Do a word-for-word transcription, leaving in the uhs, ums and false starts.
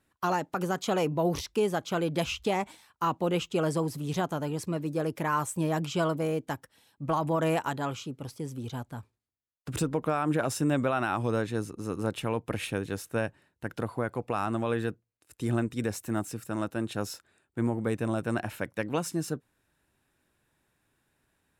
Ale pak začaly bouřky, začaly deště a po dešti lezou zvířata, takže jsme viděli krásně jak želvy, tak blavory a další prostě zvířata. To předpokládám, že asi nebyla náhoda, že z- začalo pršet, že jste tak trochu jako plánovali, že v téhle destinaci v tenhle ten čas by mohl být tenhle ten efekt. Jak vlastně se